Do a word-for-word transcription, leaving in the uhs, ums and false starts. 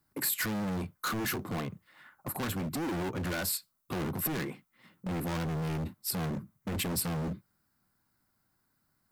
extremely crucial point. Of course, we do address political theory. We've already made some, mentioned some